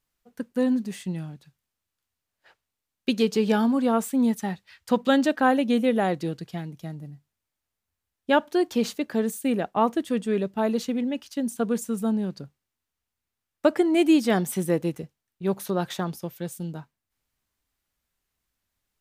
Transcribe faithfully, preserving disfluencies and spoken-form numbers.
yaptıklarını düşünüyordu. Bir gece yağmur yağsın yeter, toplanacak hale gelirler diyordu kendi kendine. Yaptığı keşfi karısıyla, altı çocuğuyla paylaşabilmek için sabırsızlanıyordu. "Bakın ne diyeceğim size," dedi yoksul akşam sofrasında.